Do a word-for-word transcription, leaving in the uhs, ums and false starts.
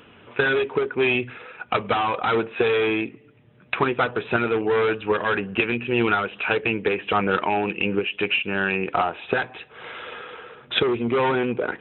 fairly quickly. About, I would say, twenty-five percent of the words were already given to me when I was typing based on their own English dictionary uh, set. So we can go in back